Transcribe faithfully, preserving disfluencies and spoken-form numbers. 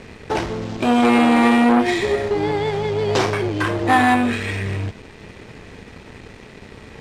And um